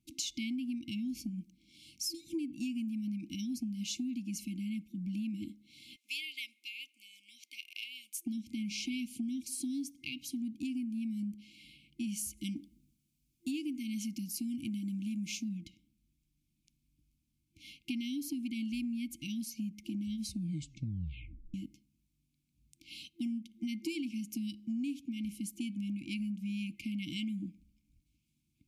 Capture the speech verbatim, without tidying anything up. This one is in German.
ständig im Außen. Such nicht irgendjemand im Außen, der schuldig ist für deine Probleme. Weder dein Partner, noch der Arzt, noch dein Chef, noch sonst absolut irgendjemand ist an irgendeiner Situation in deinem Leben schuld. Genauso wie dein Leben jetzt aussieht, genauso hast du es. Und natürlich hast du nicht manifestiert, wenn du irgendwie, keine Ahnung,